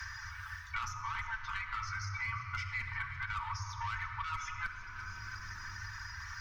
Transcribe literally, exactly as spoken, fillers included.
Das Beifahrdträgersystem besteht entweder aus zwei oder vier